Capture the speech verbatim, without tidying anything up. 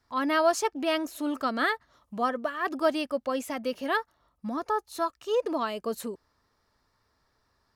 अनावश्यक ब्याङ्क शुल्कमा बर्बाद गरिएको पैसा देखेर म त चकित भएको छु।